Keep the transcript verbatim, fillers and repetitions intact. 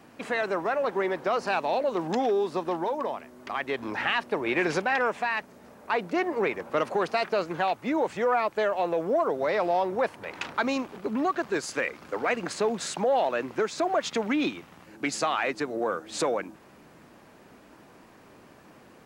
To be fair, the rental agreement does have all of the rules of the road on it. I didn't have to read it. As a matter of fact, I didn't read it. But of course, that doesn't help you if you're out there on the waterway along with me. I mean, look at this thing. The writing's so small and there's so much to read. Besides, if it were so in